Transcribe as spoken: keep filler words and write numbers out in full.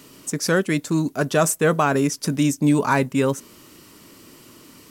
surgery to adjust their bodies to these new ideals.